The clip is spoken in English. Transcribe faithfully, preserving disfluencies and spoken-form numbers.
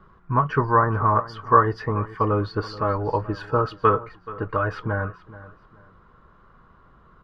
Much of Rinehart's writing follows the style of his first book, The Dice Man.